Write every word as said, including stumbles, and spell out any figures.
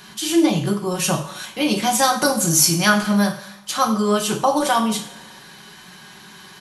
这是哪个歌手？因为你看像邓紫棋那样，他们唱歌是包括张碧晨。